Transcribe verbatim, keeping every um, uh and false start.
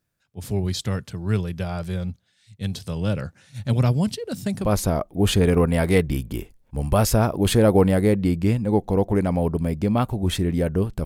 before we start to really dive in into the letter. And what I want you to think about Mombasa gucererwo ni agendi ingi. Mombasa guceragwo ni agendi ingi nigukorwo kuri na maundu maingi ma kuguciriria andu.